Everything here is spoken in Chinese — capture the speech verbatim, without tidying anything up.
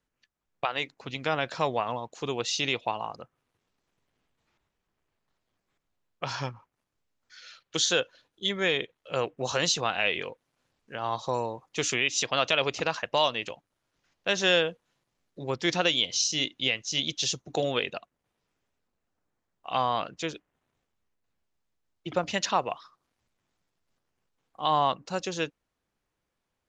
把那个苦尽甘来看完了，哭得我稀里哗啦的。不是因为呃，我很喜欢 I U，然后就属于喜欢到家里会贴他海报那种，但是我对他的演戏演技一直是不恭维的啊，就是一般偏差吧啊，他就是